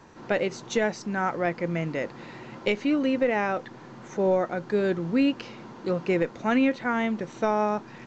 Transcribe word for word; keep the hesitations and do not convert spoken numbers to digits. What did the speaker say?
but it's just not recommended. If you leave it out for a good week, you'll give it plenty of time to thaw